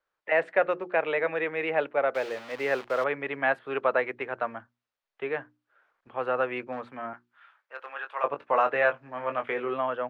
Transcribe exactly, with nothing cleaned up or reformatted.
Test का तो तू कर लेगा, मेरी मेरी हेल्प करा पहले, मेरी हेल्प करा भाई, मेरी मैथ्स तुझे पता है कितनी खत्म है, ठीक है, बहुत ज़्यादा वीक हूँ उसमें मैं, या तो मुझे थोड़ा बहुत पढ़ा दे यार, मैं वरना फेल उल ना हो जाऊँ।